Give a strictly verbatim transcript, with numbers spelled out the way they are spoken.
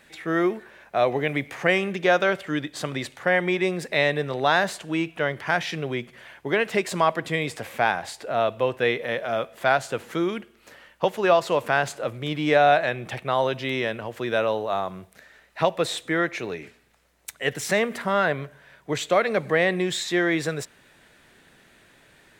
through. Uh, we're going to be praying together through the, some of these prayer meetings, and in the last week, during Passion Week, we're going to take some opportunities to fast, uh, both a, a, a fast of food, hopefully also a fast of media and technology, and hopefully that'll um, help us spiritually. At the same time, we're starting a brand new series in the